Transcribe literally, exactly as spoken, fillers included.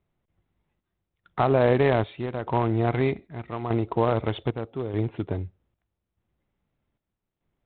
Hala ere hasierako oinarri erromanikoa errespetatu egin zuten.